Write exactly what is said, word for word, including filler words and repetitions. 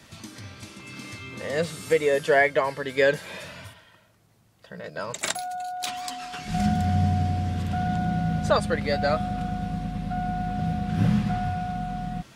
This video dragged on pretty good. Turn that down. Sounds pretty good though.